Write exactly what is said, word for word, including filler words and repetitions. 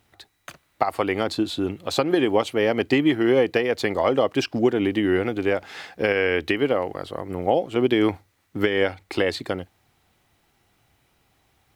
bare for længere tid siden. Og sådan vil det jo også være med det, vi hører i dag, og tænker, hold da op, det skuer der lidt i ørerne, det der. Øh, det vil der jo, altså om nogle år, så vil det jo være klassikerne.